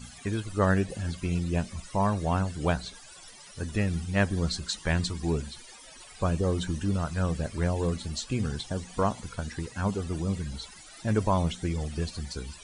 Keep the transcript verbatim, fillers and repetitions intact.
It is regarded as being yet a far wild west, a dim, nebulous expanse of woods, by those who do not know that railroads and steamers have brought the country out of the wilderness and abolished the old distances.